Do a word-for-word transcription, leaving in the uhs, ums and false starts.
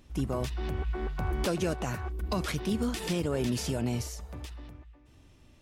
Toyota, objetivo cero emisiones.